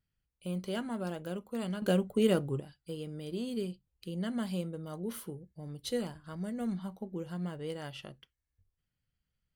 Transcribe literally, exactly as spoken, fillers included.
Ente y'amabara garikwera n'agarikwiragura eyemereire eine amahembe magufu, omukira hamwe n'omuhaka oguriho amabeere ashatu.